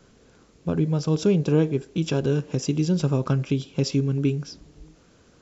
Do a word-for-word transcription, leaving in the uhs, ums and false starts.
but we must also interact with each other as citizens of our country as human beings